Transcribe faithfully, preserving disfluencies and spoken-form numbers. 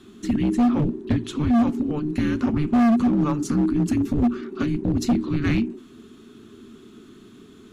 自你之後，越在阿富汗嘅塔利班抗冷神權政府係保持距離。